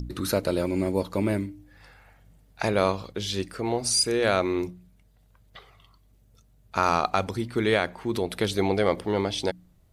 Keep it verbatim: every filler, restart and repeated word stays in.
Et tout ça, t'as l'air d'en avoir quand même. Alors, j'ai commencé à, à, à bricoler, à coudre. En tout cas, j'ai demandé ma première machine à